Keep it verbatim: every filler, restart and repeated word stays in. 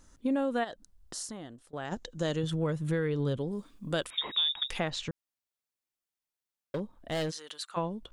You know that sand flat that is worth very little, but pasture, as it is called?